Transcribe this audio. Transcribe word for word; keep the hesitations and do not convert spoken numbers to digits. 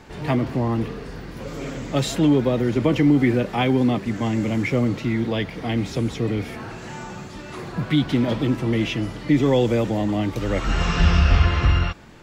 Atomic Blonde, a slew of others, a bunch of movies that I will not be buying, but I'm showing to you like I'm some sort of beacon of information. These are all available online for the record.